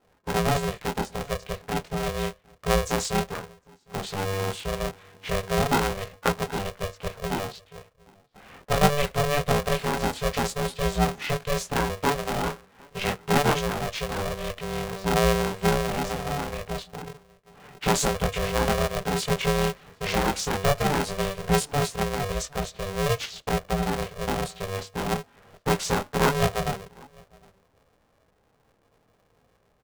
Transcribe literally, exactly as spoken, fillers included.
rôznych katastrofických výtvorín konca sveta, usilujúcich, že globálnych apokalyptických udalostí. Podobných podnetov prichádza v súčasnosti zo všetkých strán preto, že prevažná väčšina ľudí k nim zaujala veľmi rezervovaný postoj. Časom totiž dodávajú presvedčení, že ak sa doteraz v ich bezprostrednej blízkosti nič z predpovedaných udalostí nestalo, tak sa pravdepodobne